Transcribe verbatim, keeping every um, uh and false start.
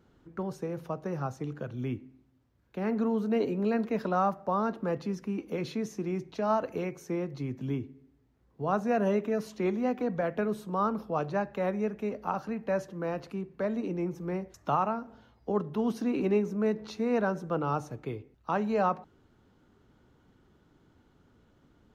विकेटों से फतेह हासिल कर ली। कैंगरूज ने इंग्लैंड के खिलाफ पांच मैचेस की एशेज सीरीज चार एक से जीत ली। वाज़ेह रहे कि ऑस्ट्रेलिया के बैटर उस्मान ख्वाजा कैरियर के आखिरी टेस्ट मैच की पहली इनिंग्स में सतारह और दूसरी इनिंग्स में छह रन बना सके। आइए आप